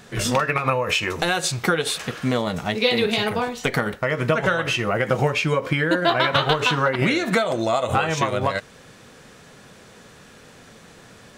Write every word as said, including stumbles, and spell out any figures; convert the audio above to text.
Just working on the horseshoe. And that's Curtis McMillan. I you gotta do handlebars? The curd. I got the double the horseshoe. I got the horseshoe up here, and I got the horseshoe right here. We have got a lot of horseshoe in here.